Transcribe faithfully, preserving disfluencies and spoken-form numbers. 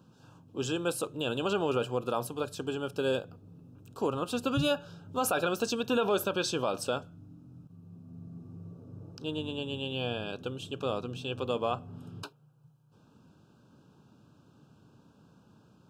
Użyjmy sobie... Nie no, nie możemy używać Ward Ramsu, bo tak czy będziemy wtedy... Kurde, no przecież to będzie masakra, my stracimy tyle wojsk na pierwszej walce. Nie, nie, nie, nie, nie, nie, nie, to mi się nie podoba, to mi się nie podoba.